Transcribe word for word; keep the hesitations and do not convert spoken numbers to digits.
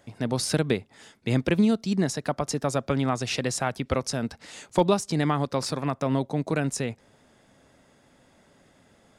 nebo Srby. Během prvního týdne se kapacita zaplnila ze šedesát procent. V oblasti nemá hotel srovnatelnou konkurenci.